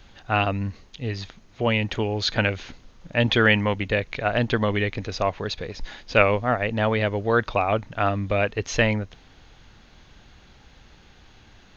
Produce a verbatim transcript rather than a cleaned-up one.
um, is Voyant Tools kind of enter in Moby Dick, uh, enter Moby Dick into software space. So, all right, now we have a word cloud, um, but it's saying that